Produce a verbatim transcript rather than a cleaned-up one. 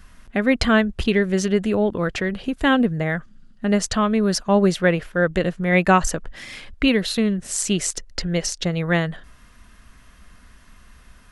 Every time Peter visited the old orchard, he found him there, and as Tommy was always ready for a bit of merry gossip, Peter soon ceased to miss Jenny Wren.